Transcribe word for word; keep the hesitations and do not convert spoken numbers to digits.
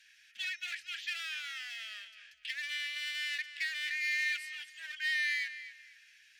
Põe nós no chão! Que que é isso, Folie?